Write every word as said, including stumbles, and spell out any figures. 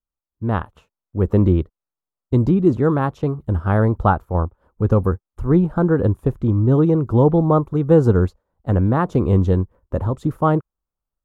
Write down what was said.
Match with Indeed. Indeed is your matching and hiring platform with over three hundred fifty million global monthly visitors and a matching engine that helps you find